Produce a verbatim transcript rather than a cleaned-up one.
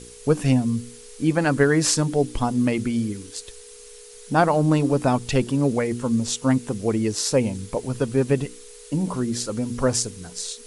With him, even a very simple pun may be used, not only without taking away from the strength of what he is saying, but with a vivid increase of impressiveness.